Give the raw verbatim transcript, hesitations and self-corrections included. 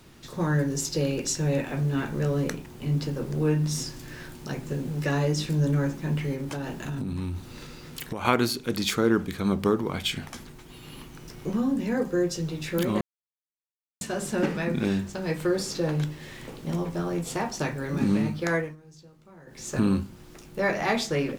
corner of the state, so I, I'm not really into the woods like the guys from the North Country, but... Um, mm-hmm. Well, how does a Detroiter become a bird watcher? Well, there are birds in Detroit. Oh. I saw some of my, yeah. saw my first uh, yellow-bellied sapsucker in my mm-hmm. backyard in Rosedale Park. So mm. there actually,